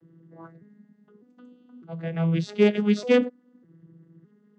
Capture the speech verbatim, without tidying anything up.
Okay, now we skip, we skip.